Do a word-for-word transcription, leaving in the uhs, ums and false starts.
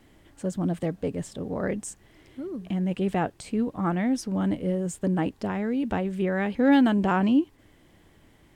So it's one of their biggest awards. Ooh. And they gave out two honors. One is The Night Diary by Veera Hiranandani.